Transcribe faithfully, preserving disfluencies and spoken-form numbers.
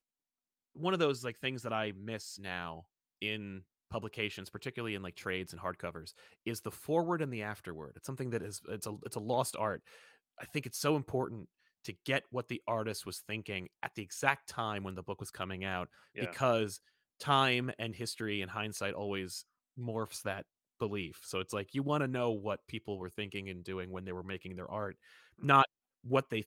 one of those like things that I miss now in publications, particularly in like trades and hardcovers, is the forward and the afterword. It's something that is it's a it's a lost art. I think it's so important to get what the artist was thinking at the exact time when the book was coming out, yeah. because time and history and hindsight always morphs that belief. So it's like you want to know what people were thinking and doing when they were making their art, not what they